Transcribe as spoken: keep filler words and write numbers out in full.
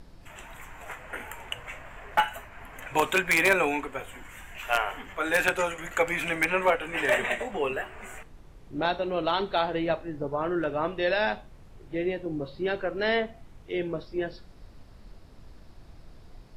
बोतल पी रहे हैं लोगों के पैसे। हाँ। पल्ले से तो कभी इसने मिनरल वाटर नहीं ले। तू बोल रहा है मैं तेन ऐलान कर रही अपनी जबान लगाम दे रहा है जेड़ियां तू मस्तियां करना है ये मस्तियां